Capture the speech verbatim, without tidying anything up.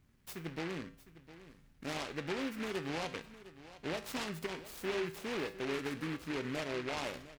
to the balloon. Now, the balloon's made of rubber. Electrons don't flow through it the way they do through a metal wire.